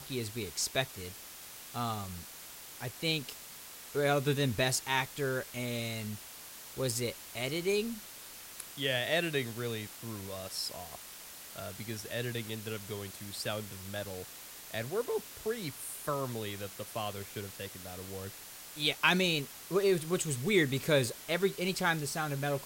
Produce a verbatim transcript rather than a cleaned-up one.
as we expected. Um, I think, other than Best Actor and, was it editing? Yeah, editing really threw us off, uh, because editing ended up going to Sound of Metal, and we're both pretty firmly that the father should have taken that award. Yeah, I mean, it was, which was weird because every anytime the Sound of Metal